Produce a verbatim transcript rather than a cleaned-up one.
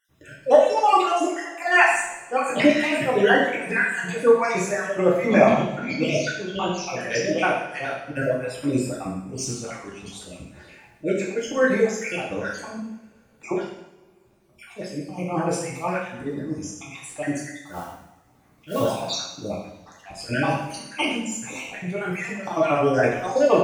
That's all those class. Don't forget to right? If you want to say for a female. Okay, yeah, yeah, no, that's really um, this is our original thing. Which, which word do you say? Yes, you don't know how to say God, you didn't really thanks God. Oh, yeah. So now, I'm going to be a little